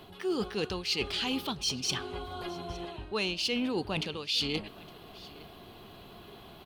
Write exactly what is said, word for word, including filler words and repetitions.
个个都是开放形象。为深入贯彻落实